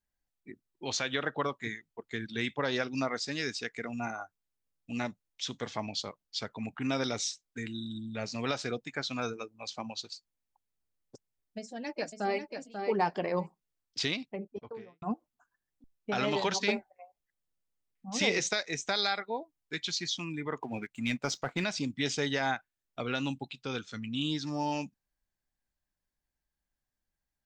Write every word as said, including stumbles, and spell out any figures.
O sea, yo recuerdo que, porque leí por ahí alguna reseña y decía que era una, una súper famosa. O sea, como que una de las, de las novelas eróticas, una de las más famosas. Me suena Que que, me hasta hay suena que hasta hay película, creo, ¿Sí? el Ok. título, ¿no? A lo Tiene el mejor nombre, sí. ¿no? Sí, De, está, está largo. De hecho, sí es un libro como de quinientas páginas y empieza ella hablando un poquito del feminismo.